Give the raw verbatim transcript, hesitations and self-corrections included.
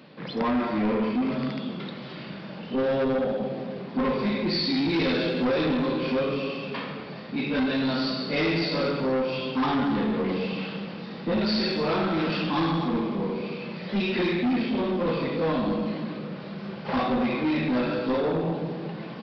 quanti όρους ο προφήτης Ηλίας, ο ένδοξος, ήταν ένας ένσαρκος άγγελος, ένας εκουράνιος άνθρωπος, η κριτής των προφητών. Αποδεικνύεται αυτό